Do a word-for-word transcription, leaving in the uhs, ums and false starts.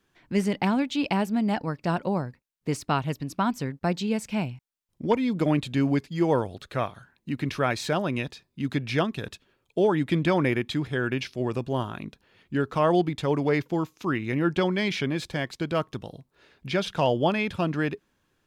Visit allergy asthma network dot org. This spot has been sponsored by G S K. What are you going to do with your old car? You can try selling it, you could junk it, or you can donate it to Heritage for the Blind. Your car will be towed away for free and your donation is tax deductible. Just call one eight hundred